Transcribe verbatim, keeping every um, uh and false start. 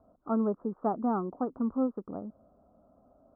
on which he sat down quite composedly.